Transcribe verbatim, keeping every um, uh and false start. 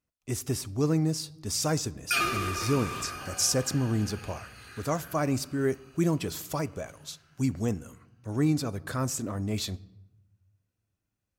It's this willingness, decisiveness, and resilience that sets Marines apart. With our fighting spirit, we don't just fight battles, we win them. Marines are the constant our nation